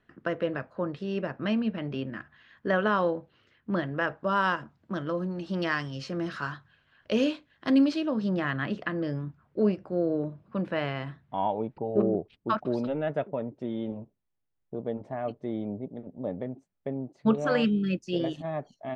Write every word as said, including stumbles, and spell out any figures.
ไปเป็นแบบคนที่แบบไม่มีแผ่นดินน่ะ แล้วเราเหมือนแบบว่า เหมือนโรฮิงญา อย่างงี้ใช่ไหมคะ เอ๊ะ อันนี้ไม่ใช่โรฮิงญานะ อีกอันหนึ่ง อุยกูร์ คุณแฟร์ อ๋อ อุยกูคุณ ร์ อุยกูร์นั่นน่าจะคนจีน คือเป็นชาวจีนที่เป็น เหมือนเป็น เป็นเชมุื้อ สลิมในจเชื้ีอชน าติ อา